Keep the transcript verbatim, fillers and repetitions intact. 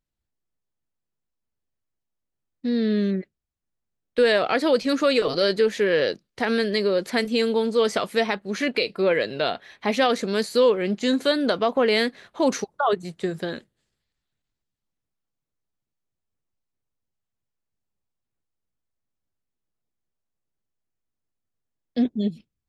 嗯，对，而且我听说有的就是他们那个餐厅工作小费还不是给个人的，还是要什么所有人均分的，包括连后厨都要均均分。嗯嗯，